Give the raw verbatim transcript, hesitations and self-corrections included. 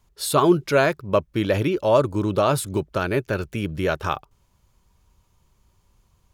Sound track Bappi Lohri اور گورو داس گپتا نے ترتیب دیا تھا۔